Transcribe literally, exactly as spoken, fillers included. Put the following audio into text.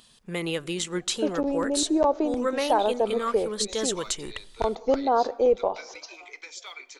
Many of these routine reports will remain in innocuous desuetude. Ond ddim ar e-bost.